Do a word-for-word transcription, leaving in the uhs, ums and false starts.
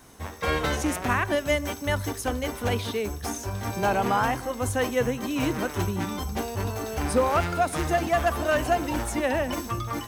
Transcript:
Sie's Paare, wenn nicht Milchigs und nicht Fleischigs, nur am Eichel, was er jeder Jid hat lieb. So oft, was ist er jeder Freu sein Witzje,